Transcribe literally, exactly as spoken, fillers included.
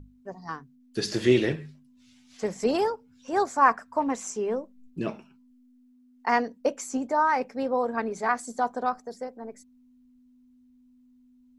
eraan. Het is te veel, hè? Te veel, heel vaak commercieel. Ja. En ik zie dat, ik weet wat organisaties dat erachter zitten. En ik